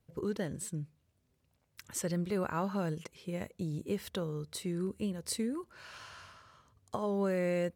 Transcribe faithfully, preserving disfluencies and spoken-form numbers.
på uddannelsen. Så den blev afholdt her i efteråret tyve enogtyve. Og øh,